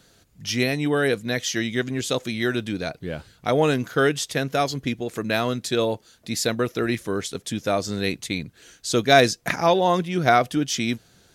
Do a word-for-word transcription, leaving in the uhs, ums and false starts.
January of next year. You're giving yourself a year to do that. Yeah. I want to encourage ten thousand people from now until December thirty-first of two thousand eighteen. So, guys, how long do you have to achieve